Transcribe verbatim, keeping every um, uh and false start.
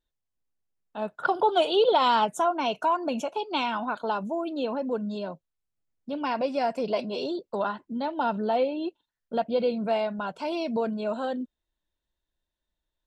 Ờ, không có nghĩ là sau này con mình sẽ thế nào, hoặc là vui nhiều hay buồn nhiều. Nhưng mà bây giờ thì lại nghĩ, ủa, nếu mà lấy lập gia đình về mà thấy buồn nhiều hơn